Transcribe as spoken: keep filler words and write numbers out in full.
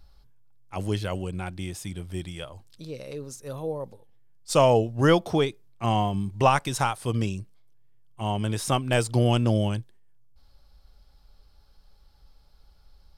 I wish I would not did see the video. Yeah, it was horrible. So real quick, um, block is hot for me. Um, and it's something that's going on.